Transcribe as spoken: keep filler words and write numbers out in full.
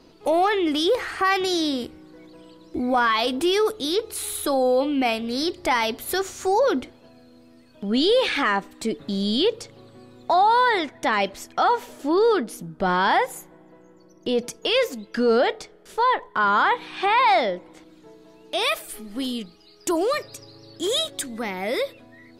only honey. Why do you eat so many types of food? We have to eat all types of foods, Buzz. It is good for our health. If we don't eat well,